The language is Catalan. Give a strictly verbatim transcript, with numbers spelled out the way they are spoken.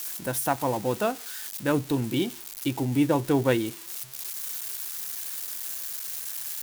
Destapa la bota, beu-te un vi i convida el teu veí.